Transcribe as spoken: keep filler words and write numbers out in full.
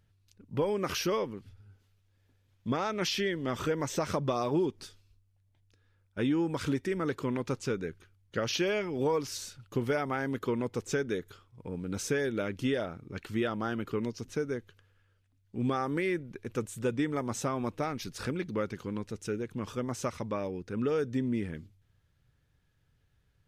בואו נחשוב, מה האנשים מאחרי מסך הבערות היו מחליטים על עקרונות הצדק? כאשר רולס קובע מהם עקרונות הצדק, או מנסה להגיע לקביעה מהם עקרונות הצדק, הוא מעמיד את הצדדים למשא ומתן שצריכים לקבוע את עקרונות הצדק מאחרי מסך הבערות. הם לא יודעים מי הם.